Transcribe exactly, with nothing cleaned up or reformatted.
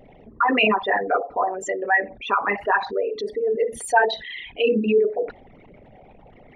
I may have to end up pulling this into my shop my stash late just because it's such a beautiful